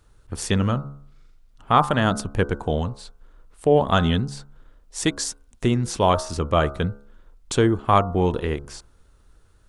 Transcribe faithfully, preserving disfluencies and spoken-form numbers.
of cinnamon, half an ounce of peppercorns, four onions, six thin slices of bacon, two hard-boiled eggs.